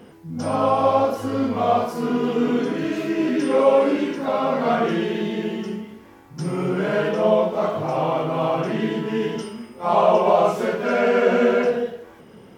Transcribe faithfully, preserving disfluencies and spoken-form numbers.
夏祭りよいかがり群れの高鳴りに合わせて